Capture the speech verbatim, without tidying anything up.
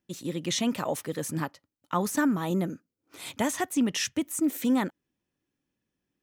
ich ihre Geschenke aufgerissen hat. Außer meinem. Das hat sie mit spitzen Fingern